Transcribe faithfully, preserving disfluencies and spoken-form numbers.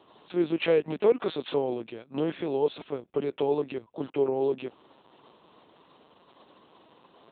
изучают не только социологи, но и философы, политологи, культурологи.